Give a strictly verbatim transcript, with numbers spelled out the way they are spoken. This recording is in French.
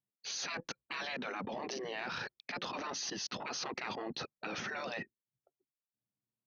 sept allée de la Brandinière, quatre-vingt-six, trois cent quarante à Fleuret